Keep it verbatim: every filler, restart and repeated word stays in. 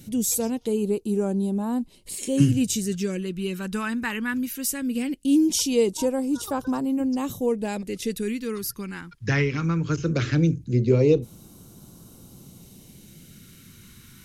دوستان غیر ایرانی من خیلی چیز جالبیه و دائم برای من میفرستن میگن این چیه، چرا هیچ وقت من اینو نخوردم، چطوری درست کنم. دقیقاً من می‌خواستم به همین ویدیوهای